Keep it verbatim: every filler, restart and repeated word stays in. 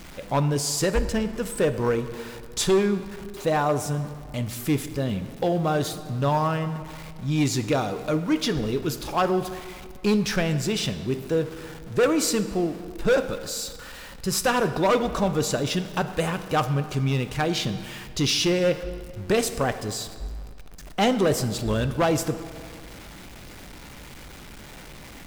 on the seventeenth of February two thousand fifteen, almost nine years ago. Originally it was titled In Transition, with the very simple purpose to start a global conversation about government communication, to share best practice and lessons learned, raise the